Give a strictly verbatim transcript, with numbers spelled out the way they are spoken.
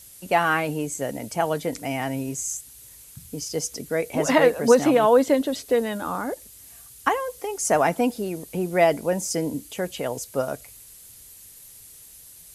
guy. He's an intelligent man. He's he's just a great, has a great personality. Was he always interested in art? I don't think so. I think he, he read Winston Churchill's book,